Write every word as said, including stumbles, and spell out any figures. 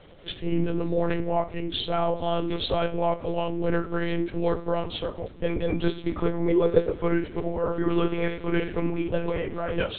sixteen in the morning, walking south on the sidewalk along Wintergreen toward Brown Circle. And, and just to be clear, when we looked at the footage before, we were looking at footage from Wheatland Way, right? Yes.